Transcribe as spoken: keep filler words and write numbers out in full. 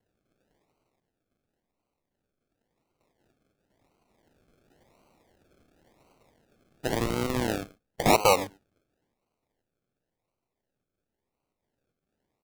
ครับผม